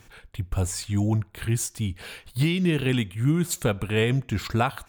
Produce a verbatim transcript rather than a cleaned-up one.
Die Passion Christi, jene religiös verbrämte Schlacht